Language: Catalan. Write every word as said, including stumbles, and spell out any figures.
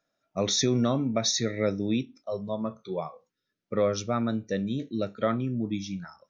El seu nom va ser reduït al nom actual, però es va mantenir l'acrònim original.